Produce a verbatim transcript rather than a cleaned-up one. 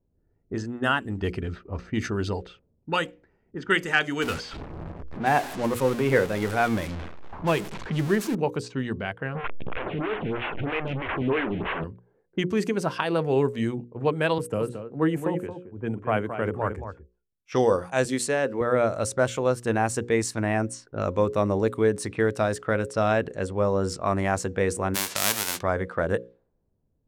is not indicative of future results. Mike, it's great to have you with us. Matt, wonderful to be here. Thank you for having me. Mike, could you briefly walk us through your background? You may not be familiar with the firm. Can you please give us a high-level overview of what Medalist does and where you focus within the private credit market? Sure. As you said, we're a, a specialist in asset-based finance, uh, both on the liquid securitized credit side as well as on the asset-based lending side within private credit.